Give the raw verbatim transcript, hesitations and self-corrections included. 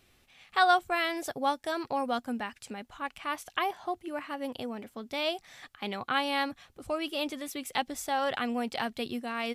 Hello friends, welcome or welcome back to my podcast. I hope you are having a wonderful day. I know I am. Before we get into this week's episode, I'm going to update you guys